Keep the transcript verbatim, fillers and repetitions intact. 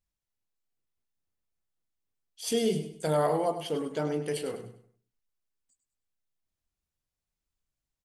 Sí, trabajo absolutamente solo.